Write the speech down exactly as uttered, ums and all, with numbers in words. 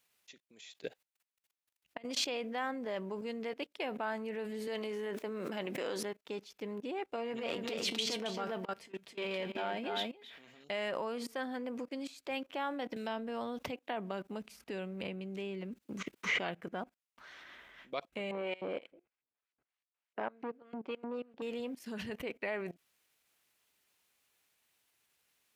çıkmıştı. Hani şeyden de bugün dedik ya ben Eurovision izledim hani bir özet geçtim diye böyle bir, bir geçmişe de bak, de bak Türkiye'ye dair. dair. Ee, o yüzden hani bugün hiç denk gelmedim. Ben bir onu tekrar bakmak istiyorum. Emin değilim bu, bu şarkıdan. Bak. Ee, ben bir bunu dinleyeyim geleyim sonra tekrar bir